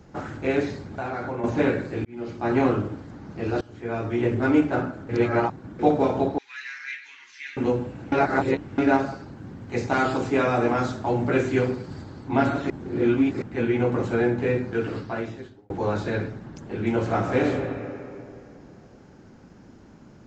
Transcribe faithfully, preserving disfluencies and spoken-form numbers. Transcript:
es dar a conocer el vino español en la sociedad vietnamita, que poco a poco vaya reconociendo la calidad que está asociada además a un precio más el que el vino procedente de otros países, como pueda ser el vino francés.